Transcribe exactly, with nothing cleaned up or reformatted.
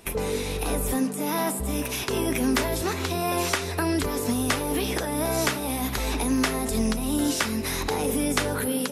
It's fantastic, you can brush my hair, undress me everywhere. Imagination, life is your creation.